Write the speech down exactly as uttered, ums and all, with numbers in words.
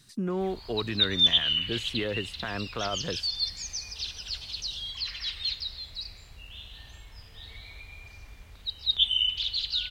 He's no ordinary man. This year his fan club has...